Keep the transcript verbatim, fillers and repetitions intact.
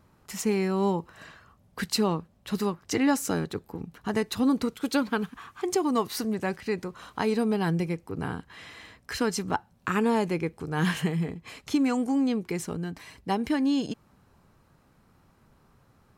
드세요. 그쵸? 저도 찔렸어요, 조금. 아, 네, 저는 도전 한, 한 적은 없습니다. 그래도, 아, 이러면 안 되겠구나. 그러지 마, 않아야 되겠구나. 김용국님께서는 남편이